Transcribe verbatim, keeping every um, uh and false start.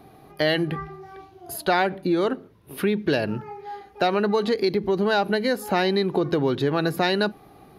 And start your free plan. তার মানে বলছে এটি প্রথমে আপনাকে সাইন ইন করতে বলছে, মানে সাইন আপ